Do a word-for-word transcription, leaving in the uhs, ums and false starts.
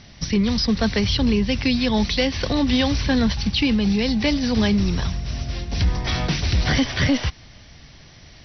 Les enseignants sont impatients de les accueillir en classe. Ambiance à l'Institut Emmanuel d'Elzon à Nîmes. Très stressé.